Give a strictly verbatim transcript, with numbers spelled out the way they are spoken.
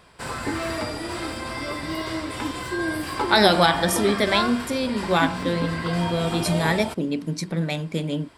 Allora guarda, solitamente li guardo in lingua originale, quindi principalmente in